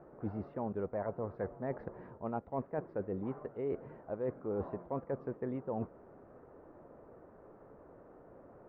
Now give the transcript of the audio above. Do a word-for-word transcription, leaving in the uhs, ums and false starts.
acquisition de l'opérateur Cellnex, on a trente-quatre satellites et avec euh, ces trente-quatre satellites, on